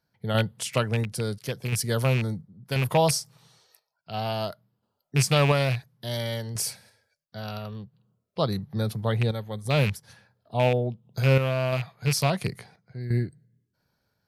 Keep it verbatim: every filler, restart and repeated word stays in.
you know, struggling to get things together. And then, of course, uh, Miss Nowhere and um, bloody mental blanking on everyone's names. Old her uh, her sidekick, who